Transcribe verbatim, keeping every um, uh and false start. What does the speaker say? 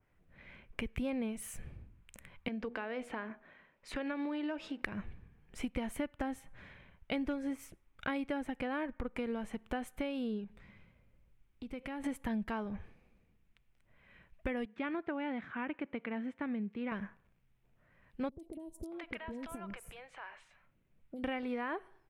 que tienes en tu cabeza suena muy lógica. Si te aceptas, entonces ahí te vas a quedar porque lo aceptaste y, y te quedas estancado. Pero ya no te voy a dejar que te creas esta mentira. No te creas todo, no te creas todo lo que piensas. En realidad,